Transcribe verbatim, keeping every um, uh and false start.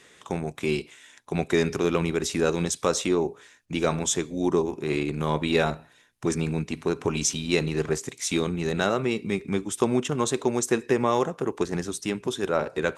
como que, como que dentro de la universidad un espacio, digamos, seguro, eh, no había pues ningún tipo de policía, ni de restricción, ni de nada. Me, me, me gustó mucho, no sé cómo está el tema ahora, pero pues en esos tiempos era, era